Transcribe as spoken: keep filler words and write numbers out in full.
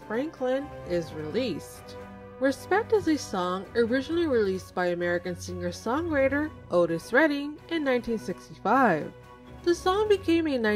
Franklin is released. Respect is a song originally released by American singer-songwriter Otis Redding in nineteen sixty-five. The song became a